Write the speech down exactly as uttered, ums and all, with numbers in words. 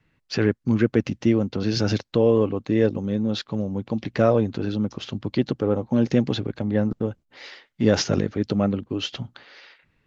se re- muy repetitivo, entonces hacer todos los días lo mismo es como muy complicado y entonces eso me costó un poquito, pero bueno, con el tiempo se fue cambiando y hasta le fui tomando el gusto.